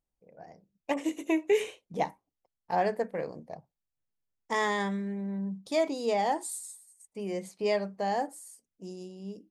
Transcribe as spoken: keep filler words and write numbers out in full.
Qué vaina. Ya, ahora te pregunto. Am, ¿qué harías si despiertas y